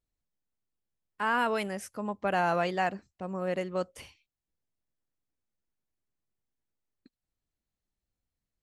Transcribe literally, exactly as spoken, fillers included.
Ah, bueno, es como para bailar, para mover el bote.